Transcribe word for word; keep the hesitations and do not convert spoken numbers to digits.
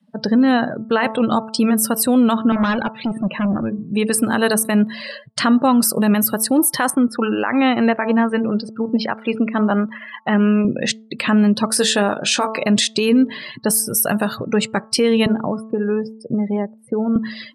da drinne bleibt und ob die Menstruation noch normal abfließen kann. Aber wir wissen alle, dass wenn Tampons oder Menstruationstassen zu lange in der Vagina sind und das Blut nicht abfließen kann, dann ähm, kann ein toxischer Schock entstehen. Das ist einfach durch Bakterien ausgelöst, eine Reaktion,